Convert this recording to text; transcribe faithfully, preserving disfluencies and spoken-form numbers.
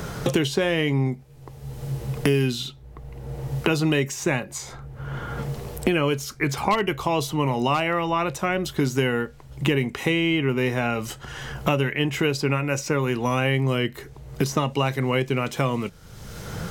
What they're saying is doesn't make sense. You know, it's it's hard to call someone a liar a lot of times because they're getting paid or they have other interests. They're not necessarily lying, like it's not black and white. They're not telling the